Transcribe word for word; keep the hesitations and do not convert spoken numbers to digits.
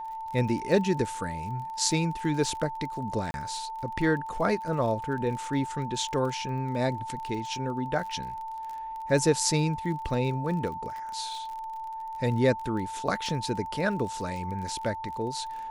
and the edge of the frame, seen through the spectacle glass, appeared quite unaltered and free from distortion, magnification, or reduction, as if seen through plain window glass. And yet the reflections of the candle flame in the spectacles